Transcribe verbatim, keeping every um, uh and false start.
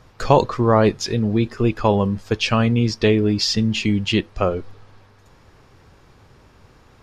Kok writes in weekly column for Chinese daily Sinchu Jitpo.